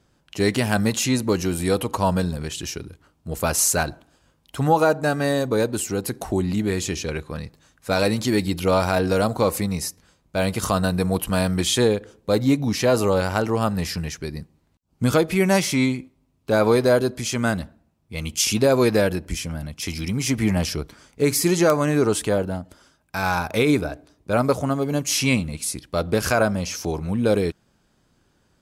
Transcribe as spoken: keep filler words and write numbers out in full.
جایی که همه چیز با جزئیات و کامل نوشته شده، مفصل. تو مقدمه باید به صورت کلی بهش اشاره کنید. فقط این که بگید راه حل دارم کافی نیست. برای اینکه خواننده مطمئن بشه باید یه گوشه از راه حل رو هم نشونش بدین. میخوای پیر نشی؟ دوای دردت پیش منه. یعنی چی دوای دردت پیش منه؟ چجوری میشه پیر نشد؟ اکسیر جوانی درست کردم. اه ایول، برام بخونم ببینم چیه این اکسیر. باید بخرمش، فرمول داره.